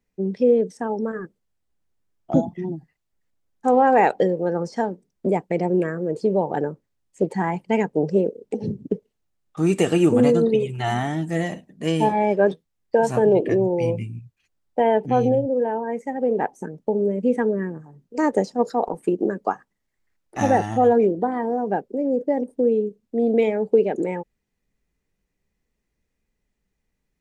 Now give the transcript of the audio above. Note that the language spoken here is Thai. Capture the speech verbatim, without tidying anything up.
กรุงเทพเศร้ามาก อ๋อเพราะว่าแบบเออเราชอบอยากไปดำน้ำเหมือนที่บอกอะเนาะสุดท้ายได้กลับกรุงเทพ เฮ้ยแต่ก็อยู่ อืมาได้ตั้งปีหนึงนะมก็ได้ได้ใช่ก็ก็สนุกอยู่ซับเหมือนกันปีหนึ่งแต่พออืมนึกดูแล้วไอ้ถ้าเป็นแบบสังคมในที่ทำงานอะค่ะน่าจะชอบเข้าออฟฟิศมากกว่าเพอ่ราะแบบพอเราาอยู่บ้านแล้วเราแบบไม่มีเพื่อนคุยมีแมวคุยกับแมว